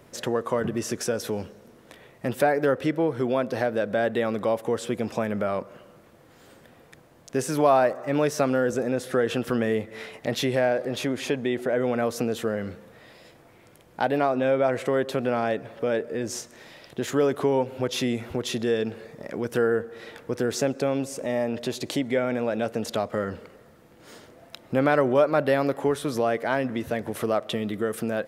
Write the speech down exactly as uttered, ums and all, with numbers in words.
to work hard to be successful. In fact, there are people who want to have that bad day on the golf course we complain about. This is why Emily Sumner is an inspiration for me, and she, had, and she should be for everyone else in this room. I did not know about her story till tonight, but it's just really cool what she, what she did with her, with her symptoms, and just to keep going and let nothing stop her. No matter what my day on the course was like, I need to be thankful for the opportunity to grow from that